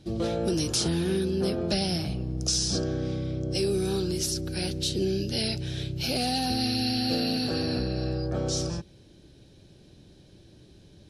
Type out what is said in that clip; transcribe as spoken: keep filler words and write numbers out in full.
When they turned their backs, they were only scratching their heads.